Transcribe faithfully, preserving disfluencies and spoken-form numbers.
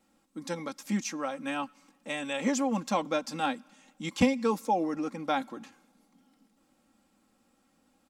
We're talking about the future right now. And uh, here's what I want to talk about tonight. You can't go forward looking backward.